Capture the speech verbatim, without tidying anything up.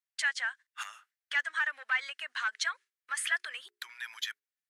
चाचा, हाँ? क्या तुम्हारा मोबाइल लेके भाग जाऊं? मसला तो नहीं? तुमने मुझे